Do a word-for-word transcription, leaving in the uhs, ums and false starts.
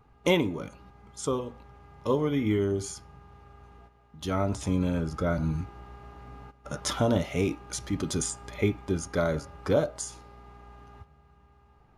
Anyway, so over the years, John Cena has gotten a ton of hate. People just hate this guy's guts.